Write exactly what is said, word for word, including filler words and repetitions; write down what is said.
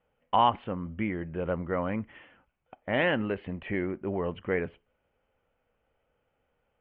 awesome beard that I'm growing and listen to the world's greatest